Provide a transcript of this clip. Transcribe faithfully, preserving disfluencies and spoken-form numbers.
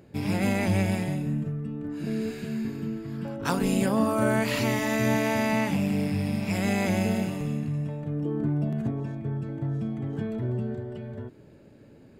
hand, out of your hand.